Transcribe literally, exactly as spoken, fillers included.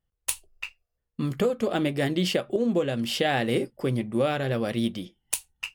Mtoto amegandisha umbo la mshale kwenye duara la waridi.